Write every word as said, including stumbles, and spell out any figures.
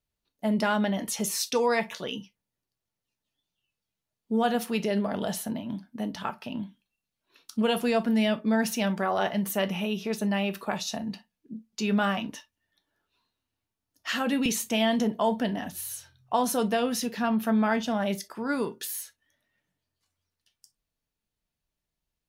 and dominance historically. What if we did more listening than talking? What if we opened the mercy umbrella and said, hey, here's a naive question. Do you mind? How do we stand in openness? Also, those who come from marginalized groups,